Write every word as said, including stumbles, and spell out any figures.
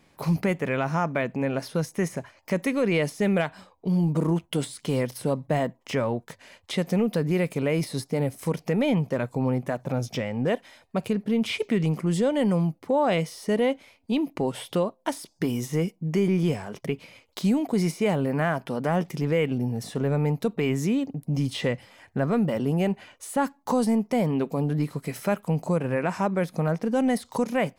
Competere la Hubbard nella sua stessa categoria sembra un brutto scherzo, a bad joke. Ci ha tenuto a dire che lei sostiene fortemente la comunità transgender, ma che il principio di inclusione non può essere imposto a spese degli altri. Chiunque si sia allenato ad alti livelli nel sollevamento pesi, dice la Van Bellingen, sa cosa intendo quando dico che far concorrere la Hubbard con altre donne è scorretto.